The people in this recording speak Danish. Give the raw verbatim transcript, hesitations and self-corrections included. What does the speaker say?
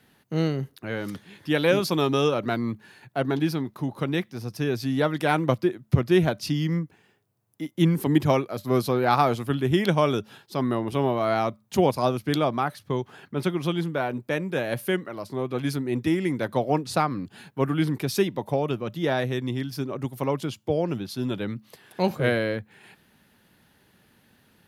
Mm. Øhm, de har lavet sådan noget med, at man, at man ligesom kunne connecte sig til at sige, jeg vil gerne på det, på det her team inden for mit hold. Altså, så jeg har jo selvfølgelig det hele holdet, som jo så må være toogtredive spillere max på, men så kan du så ligesom være en bande af fem eller sådan noget, der er ligesom en deling, der går rundt sammen, hvor du ligesom kan se på kortet, hvor de er henne i hele tiden, og du kan få lov til at spawne ved siden af dem. Okay. Øh,